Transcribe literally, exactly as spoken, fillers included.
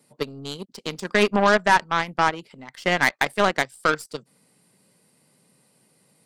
helping me to integrate more of that mind-body connection. I, I feel like I first